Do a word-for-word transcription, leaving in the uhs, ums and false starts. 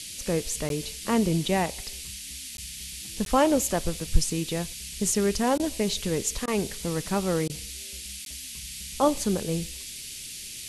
scope stage and inject. The final step of the procedure is to return the fish to its tank for recovery. Ultimately,